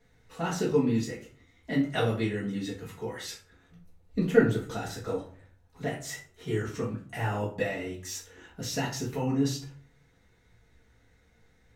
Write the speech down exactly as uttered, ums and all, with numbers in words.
classical music, and elevator music, of course. In terms of classical, let's hear from Al Baggs, a saxophonist